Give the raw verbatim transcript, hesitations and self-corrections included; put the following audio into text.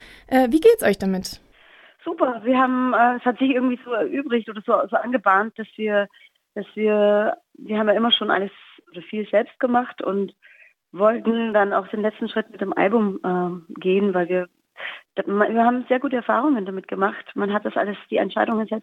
Äh, wie geht's euch damit? Super, wir haben, äh, es hat sich irgendwie so erübrigt oder so, so angebahnt, dass wir, dass wir, wir haben ja immer schon alles oder viel selbst gemacht und wollten dann auch den letzten Schritt mit dem Album äh, gehen, weil wir, wir haben sehr gute Erfahrungen damit gemacht. Man hat das alles, die Entscheidungen selbst